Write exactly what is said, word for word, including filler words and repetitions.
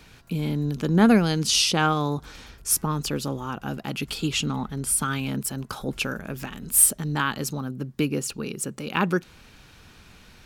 In the Netherlands, Shell sponsors a lot of educational and science and culture events, and that is one of the biggest ways that they advertise.